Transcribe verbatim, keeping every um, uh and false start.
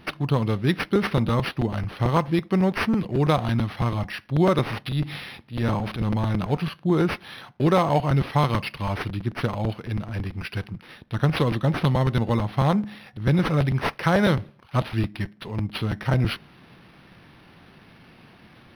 Scooter unterwegs bist, dann darfst du einen Fahrradweg benutzen oder eine Fahrradspur, das ist die, die ja auf der normalen Autospur ist, oder auch eine Fahrradstraße, die gibt es ja auch in einigen Städten. Da kannst du also ganz normal mit dem Roller fahren. Wenn es allerdings keine Radweg gibt und äh, keine Spur,